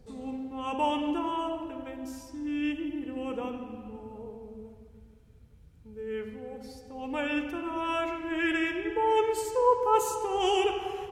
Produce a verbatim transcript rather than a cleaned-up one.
un abbondante pensiero d'amor, de vostro maltraje in monso pastor,